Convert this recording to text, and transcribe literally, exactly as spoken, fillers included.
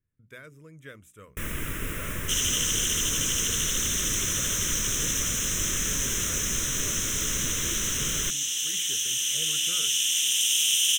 Dazzling gemstone. Free shipping and return.